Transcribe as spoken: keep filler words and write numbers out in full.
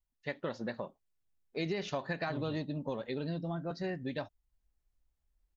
Factor আছে দেখো। এই যে শখের হুম কাজগুলো হুম যদি তুমি করো, এগুলো কিন্তু তোমাকে হচ্ছে দুইটা